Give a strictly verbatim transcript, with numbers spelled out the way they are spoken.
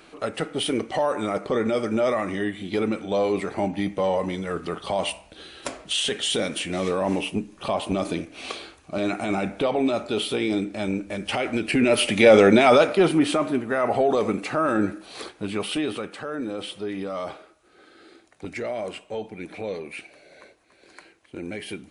I took this thing apart and I put another nut on here. You can get them at Lowe's or Home Depot. I mean, they're they're cost six cents. You know, they're almost cost nothing. And and I double nut this thing and and and tighten the two nuts together. And now that gives me something to grab a hold of and turn. As you'll see, as I turn this, the uh, the jaws open and close. So it makes it